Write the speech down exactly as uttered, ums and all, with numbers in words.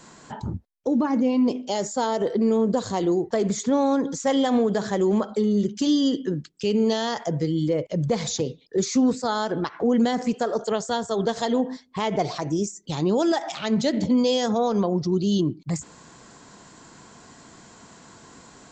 وبعدين صار إنه دخلوا. طيب شلون سلموا ودخلوا؟ الكل كنا بدهشة، شو صار؟ معقول ما في طلقة رصاصة ودخلوا؟ هذا الحديث يعني والله عن جد هن هون موجودين. بس